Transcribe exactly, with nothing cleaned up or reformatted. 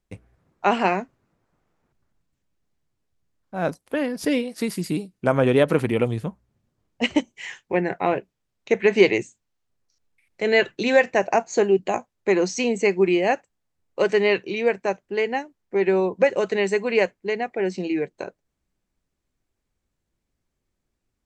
Ajá. Ah, pues, sí, sí, sí, sí. La mayoría prefirió lo mismo. Bueno, a ver, ¿qué prefieres? ¿Tener libertad absoluta, pero sin seguridad? ¿O tener libertad plena, pero... ve, o tener seguridad plena, pero sin libertad?